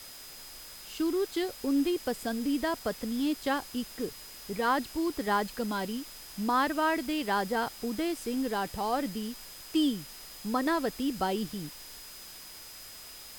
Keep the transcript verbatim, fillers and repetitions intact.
शुरू च उं'दी पसंदीदा पत्नियें चा इक, राजपूत राजकमारी, मारवाड़ दे राजा उदय सिंह राठौर दी धीऽ, मनावती बाई ही।